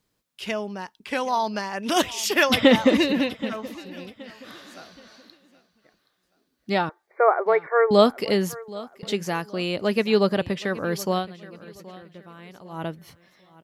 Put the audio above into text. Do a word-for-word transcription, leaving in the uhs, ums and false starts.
kill men, kill all men, like shit like that. Like, so funny. So, yeah. So like her look like, is her look exactly like if you look at a picture of Ursula, and then you look at a picture of Divine, a lot of